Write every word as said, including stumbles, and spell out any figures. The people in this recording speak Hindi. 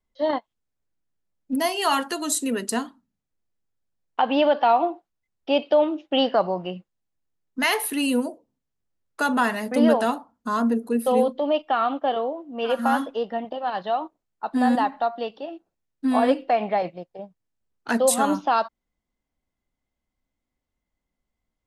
अच्छा। नहीं, और तो कुछ नहीं बचा। अब ये बताओ कि तुम फ्री कब होगे। मैं फ्री हूँ। कब आना है फ्री तुम हो बताओ। हाँ बिल्कुल फ्री तो हूँ। तुम एक काम करो, हाँ मेरे पास हाँ। एक घंटे में आ जाओ अपना हम्म। लैपटॉप लेके और हम्म। एक पेन ड्राइव लेके। तो अच्छा। हम साथ